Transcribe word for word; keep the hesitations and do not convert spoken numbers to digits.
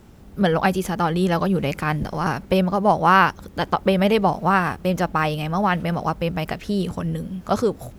เหมือนลง ไอ จี Story แล้วก็อยู่ด้วยกันแต่ว่าเปรมก็บอกว่าแต่เปรมไม่ได้บอกว่าเปรมจะไปไงเมื่อวานเปรมบอกว่าเปรมไปกับพี่คนนึงก็คือ